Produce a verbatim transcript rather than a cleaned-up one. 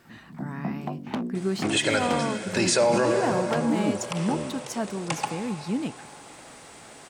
Right. 그리고 심지어 그 앨범의 제목조차도 was very unique.